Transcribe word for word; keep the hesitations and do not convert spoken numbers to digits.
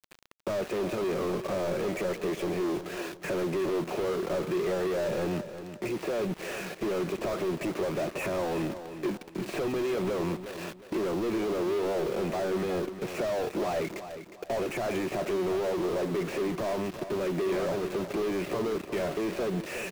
uh, San Antonio uh, N P R station who kind of gave a report of the area, and he said, you know, just talking to people of that town, it, so many of them, you know, living in a rural environment, felt like all the tragedies happening in the world were like big city problems, and like they had almost insulated from it. Yeah. He said